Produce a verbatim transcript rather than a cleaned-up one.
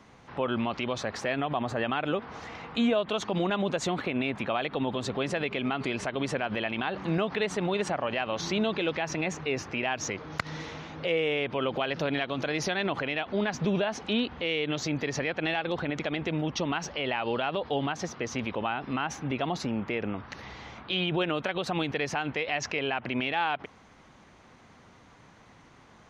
por motivos externos, vamos a llamarlo, y otros como una mutación genética, ¿vale? Como consecuencia de que el manto y el saco visceral del animal no crecen muy desarrollados, sino que lo que hacen es estirarse. Eh, por lo cual esto genera contradicciones, nos genera unas dudas y eh, nos interesaría tener algo genéticamente mucho más elaborado o más específico, más, más digamos interno. Y bueno, otra cosa muy interesante es que la primera